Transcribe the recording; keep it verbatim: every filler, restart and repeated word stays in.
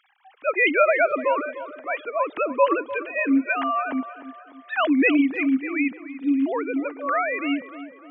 Amazing, more than the variety.